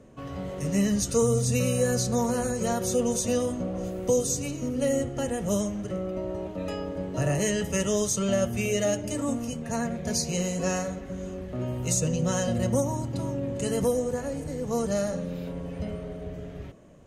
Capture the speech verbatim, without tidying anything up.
En estos días no hay absolución posible para el hombre. Para el feroz la fiera que ruge y canta ciega, ese animal remoto que devora y devora.